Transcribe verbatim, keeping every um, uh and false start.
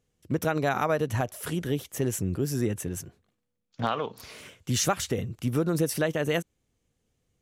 Mit dran gearbeitet hat Friedrich Zillessen. Grüße Sie, Herr Zillessen. Hallo. Die Schwachstellen, die würden uns jetzt vielleicht als erstes